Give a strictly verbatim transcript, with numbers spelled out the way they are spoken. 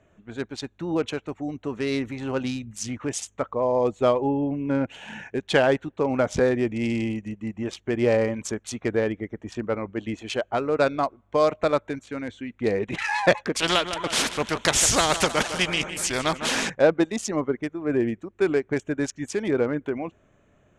Per esempio, se tu a un certo punto ve- visualizzi questa cosa, un- eh, cioè hai tutta una serie di, di- di- di esperienze psichedeliche che ti sembrano bellissime, cioè, allora no, porta l'attenzione sui piedi, ecco, ce l'ha proprio cassata dall'inizio, no? È bellissimo perché tu vedevi tutte le- queste descrizioni veramente molto